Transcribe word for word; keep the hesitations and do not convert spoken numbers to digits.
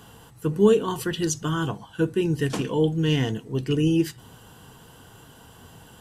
The boy offered his bottle, hoping that the old man would leave